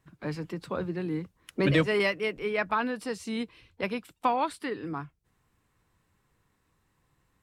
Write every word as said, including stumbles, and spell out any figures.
Altså, det tror jeg vitterligt ikke. Men, Men altså, jeg, jeg, jeg er bare nødt til at sige, jeg kan ikke forestille mig,